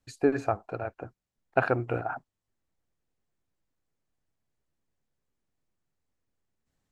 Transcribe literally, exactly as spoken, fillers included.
بيس تسعة انت لعبتها اخر.